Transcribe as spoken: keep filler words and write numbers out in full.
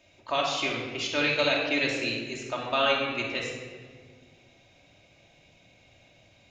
costume historical accuracy is combined with a